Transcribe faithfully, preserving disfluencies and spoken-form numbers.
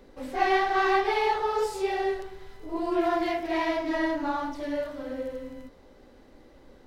Faire aller aux cieux, où l'on est pleinement heureux.